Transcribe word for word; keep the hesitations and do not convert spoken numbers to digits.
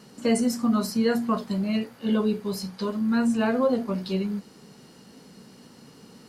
Especies conocidas por tener el ovipositor más largo de cualquier individuo.